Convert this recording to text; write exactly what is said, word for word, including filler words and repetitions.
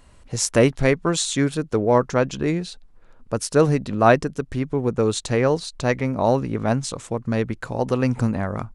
His state papers suited the war tragedies, but still he delighted the people with those tales, tagging all the events of what may be called the Lincoln era.